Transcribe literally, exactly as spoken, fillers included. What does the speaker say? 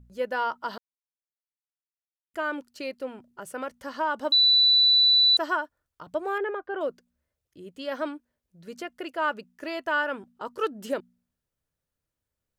यदा अहं शाटिकां चेतुम् असमर्थः अभवम् सः अपमानम् अकरोत् इति अहं द्विचक्रिकाविक्रेतारम् अक्रुध्यम्।